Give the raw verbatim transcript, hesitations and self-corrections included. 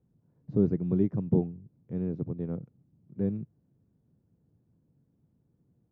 So it's like a Malay kampung and then there's a pontianak. Then